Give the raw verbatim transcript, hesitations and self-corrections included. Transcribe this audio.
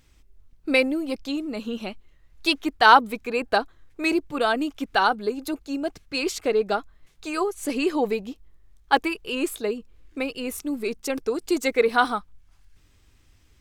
ਮੈਨੂੰ ਯਕੀਨ ਨਹੀਂ ਹੈ ਕੀ ਕਿਤਾਬ ਵਿਕਰੇਤਾ ਮੇਰੀ ਪੁਰਾਣੀ ਕਿਤਾਬ ਲਈ ਜੋ ਕੀਮਤ ਪੇਸ਼ ਕਰੇਗਾ ਕੀ ਉਹ ਸਹੀ ਹੋਵੇਗੀ, ਅਤੇ ਇਸ ਲਈ ਮੈਂ ਇਸ ਨੂੰ ਵੇਚਣ ਤੋਂ ਝਿਜਕ ਰਿਹਾ ਹਾਂ।